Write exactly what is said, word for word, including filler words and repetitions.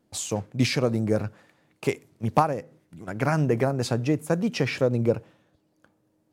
di Schrödinger, che mi pare di una grande, grande saggezza. Dice Schrödinger: